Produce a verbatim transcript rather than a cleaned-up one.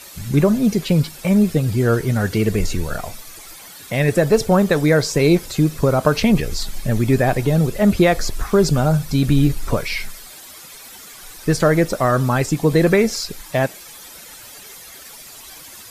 We don't need to change anything here in our database U R L. And it's at this point that we are safe to put up our changes. And we do that again with npx prisma db push. This targets our MySQL database at